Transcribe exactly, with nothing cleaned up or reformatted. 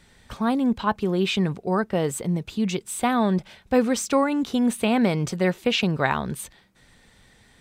declining population of orcas in the Puget Sound by restoring king salmon to their fishing grounds.